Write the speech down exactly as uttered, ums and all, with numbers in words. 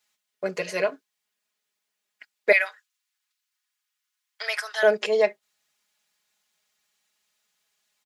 o en tercero, pero me contaron que ella